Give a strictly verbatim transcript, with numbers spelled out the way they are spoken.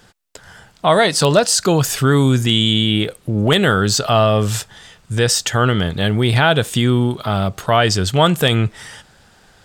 All right, so let's go through the winners of this tournament. And we had a few uh, prizes. One thing